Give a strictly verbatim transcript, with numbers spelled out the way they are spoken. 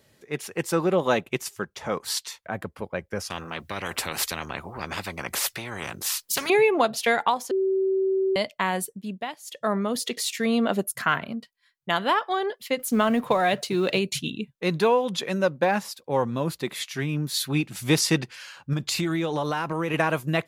It's it's a little like it's for toast. I could put like this on my butter toast and I'm like, oh, I'm having an experience. So Merriam-Webster also it as the best or most extreme of its kind. Now that one fits Manukora to a T. Indulge in the best or most extreme sweet viscid material elaborated out of nectar